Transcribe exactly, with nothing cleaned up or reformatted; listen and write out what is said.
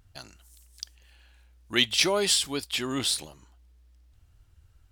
Rejoice with Jerusalem.